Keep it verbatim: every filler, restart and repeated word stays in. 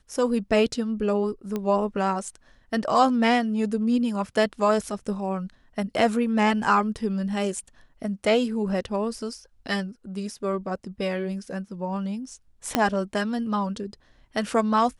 So he bade him blow the war blast, and all men knew the meaning of that voice of the horn, and every man armed him in haste, and they who had horses, and these were but the bearings and the warnings, saddled them and mounted, and from mouth